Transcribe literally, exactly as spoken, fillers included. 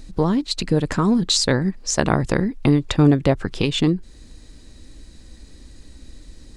"Obliged to go to college, sir," said Arthur, in a tone of deprecation.